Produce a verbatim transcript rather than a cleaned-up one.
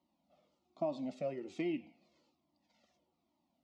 causing a failure to feed.